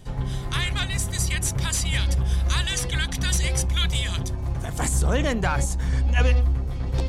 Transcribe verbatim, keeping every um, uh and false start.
Einmal ist es jetzt passiert. Alles Glück, das explodiert. Was soll denn das? Aber